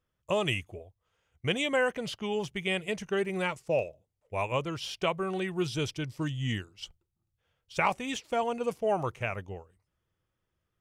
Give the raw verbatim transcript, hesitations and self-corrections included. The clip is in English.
unequal. Many American schools began integrating that fall, while others stubbornly resisted for years. Southeast fell into the former category.